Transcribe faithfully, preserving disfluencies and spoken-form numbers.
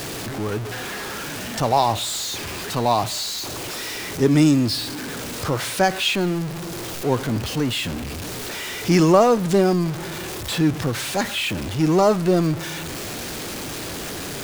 would. Telos, telos. It means perfection or completion. He loved them to perfection. He loved them